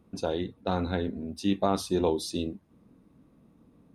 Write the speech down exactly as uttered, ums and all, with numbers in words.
仔，但係唔知巴士路線